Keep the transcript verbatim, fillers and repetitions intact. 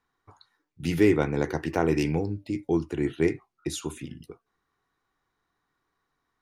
Viveva nella capitale dei monti oltre il re e suo figlio.